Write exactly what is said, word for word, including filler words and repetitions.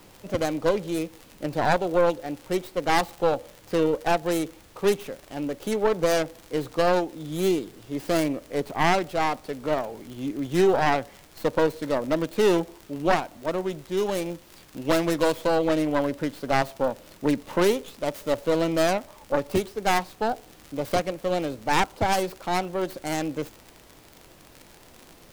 to them, go ye into all the world and preach the gospel to every creature. And the key word there is go ye. He's saying it's our job to go. You, you are supposed to go. Number two, what? What are we doing when we go soul winning, when we preach the gospel? We preach, that's the fill in there, or teach the gospel. The second fill in is baptize converts and dis-